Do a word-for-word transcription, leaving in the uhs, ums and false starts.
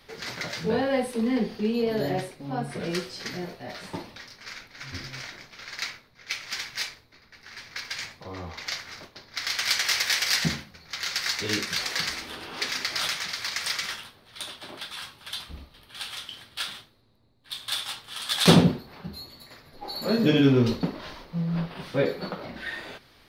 오엘에스는 브이엘에스 플러스 에이치엘에스. 아, 일. 네네네네. 왜?